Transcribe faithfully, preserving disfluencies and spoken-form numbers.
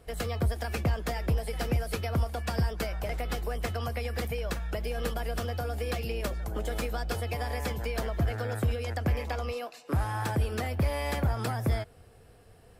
Te enseñan cosas traficantes, aquí no existe miedo, así que vamos todos pa'lante. ¿Quieres que te cuente cómo es que yo crecí? Metido en un barrio donde todos los días hay lío. Muchos chivatos se quedan resentidos, no pueden con lo suyo y están pendientes a lo mío. Ma, dime qué vamos a hacer.